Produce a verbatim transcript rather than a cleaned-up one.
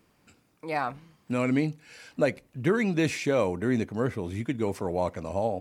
Yeah. Know what I mean? Like during this show, during the commercials, you could go for a walk in the hall.